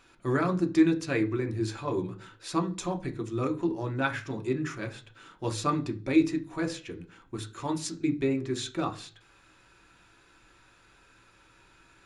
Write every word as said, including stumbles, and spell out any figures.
Around the dinner table in his home, some topic of local or national interest or some debated question was constantly being discussed.